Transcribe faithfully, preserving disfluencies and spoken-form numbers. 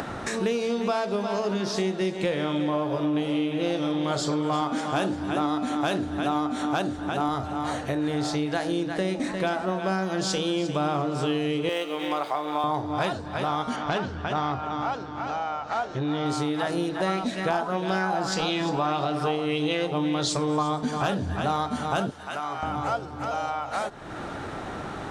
লিবাগ মুর্শিদকে মনির মাশাআল্লাহ আল্লাহ আল্লাহ আল্লাহ নিশিরাইতে কারবাশি বাজে মারহাবা আল্লাহ আল্লাহ নিশিরাইতে কারবাশি বাজে মাশাআল্লাহ আল্লাহ আল্লাহ